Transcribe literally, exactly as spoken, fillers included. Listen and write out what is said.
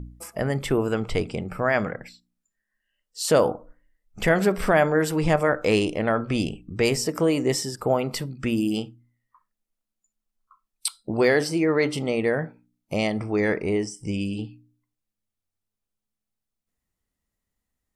and then two of them take in parameters. So, in terms of parameters, we have our A and our B. Basically, this is going to be where's the originator and where is the